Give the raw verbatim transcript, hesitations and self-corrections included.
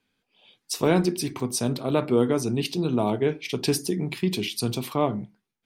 Zweiundsiebzig Prozent aller Bürger sind nicht in der Lage, Statistiken kritisch zu hinterfragen.